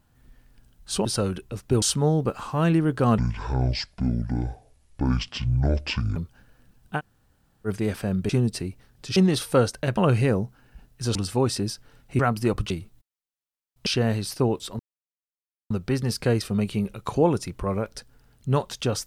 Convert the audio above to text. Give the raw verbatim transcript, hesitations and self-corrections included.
So episode of Bill, small but highly regarded house builder based in Nottingham, and of the F M opportunity to in this first episode. Apollo Hill is as voices. He grabs the opportunity to share his thoughts on the business case for making a quality product, not just